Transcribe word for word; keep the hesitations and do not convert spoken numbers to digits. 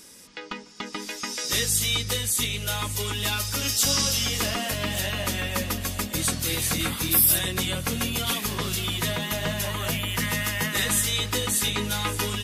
देसी देसी ना बोलिया कर छोरी रे, इस देसी की दुनिया हो रही रे। देसी देसी ना बोलिया